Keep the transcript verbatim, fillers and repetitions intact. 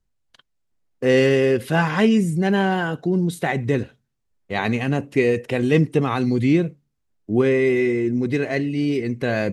آه، فعايز ان انا اكون مستعد لها. يعني انا ات- اتكلمت مع المدير، والمدير قال لي انت